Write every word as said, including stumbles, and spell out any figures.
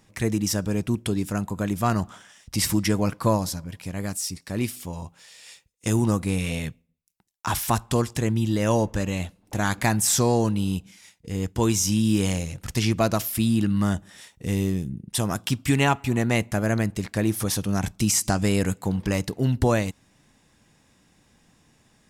credi di sapere tutto di Franco Califano, ti sfugge qualcosa, perché ragazzi il Califfo è uno che ha fatto oltre mille opere tra canzoni, eh, poesie, partecipato a film, eh, insomma chi più ne ha più ne metta. Veramente il Califfo è stato un artista vero e completo, un poeta.